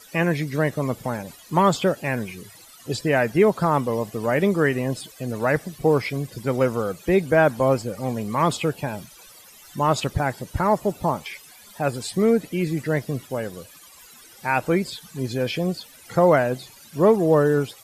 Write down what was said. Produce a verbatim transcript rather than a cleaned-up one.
energy drink on the planet, Monster Energy. It's the ideal combo of the right ingredients in the right proportion to deliver a big bad buzz that only Monster can. Monster packs a powerful punch, has a smooth, easy drinking flavor. Athletes, musicians, co-eds, road warriors,